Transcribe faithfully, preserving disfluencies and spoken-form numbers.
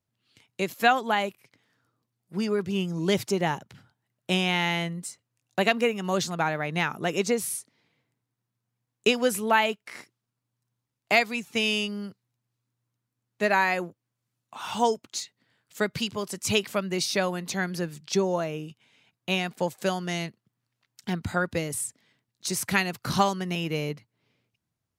It felt like we were being lifted up. And like, I'm getting emotional about it right now. Like, it just, it was like everything that I hoped for people to take from this show in terms of joy and fulfillment and purpose just kind of culminated